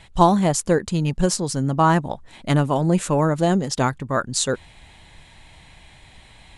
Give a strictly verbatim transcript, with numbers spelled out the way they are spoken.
Paul has thirteen epistles in the Bible, and of only four of them is Doctor Barton certain.